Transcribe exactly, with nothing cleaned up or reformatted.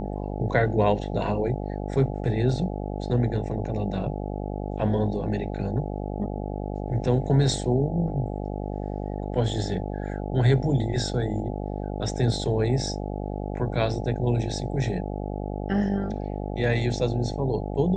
um cargo alto da Huawei, foi preso, se não me engano foi no Canadá, a mando americano. Então começou, posso dizer, um rebuliço aí, as tensões por causa da tecnologia cinco G. Uhum. E aí os Estados Unidos falou, todo